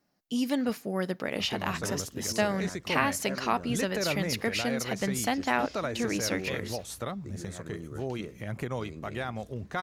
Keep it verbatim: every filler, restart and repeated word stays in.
Even before the British had Continuo a seguire access la to the spiegazione. stone, E siccome casts and copies of its letteralmente transcriptions la had been R S I sent out tutta la to S S R è researchers. vostra, nel senso che voi e anche noi paghiamo un